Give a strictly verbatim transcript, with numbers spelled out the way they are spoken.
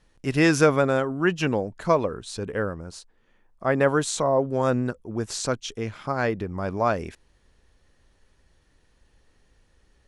"It is of an original color," said Aramis. "I never saw one with such a hide in my life."